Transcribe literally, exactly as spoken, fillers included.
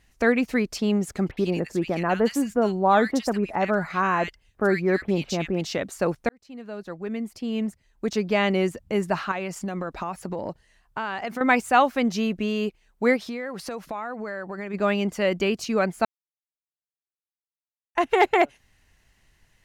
thirty-three teams competing this weekend. Now, this is the largest that we've ever had for a European Championship. So thirteen of those are women's teams, which again is is the highest number possible. Uh, and for myself and G B, we're here so far. We're, we're going to be going into day two on Sunday.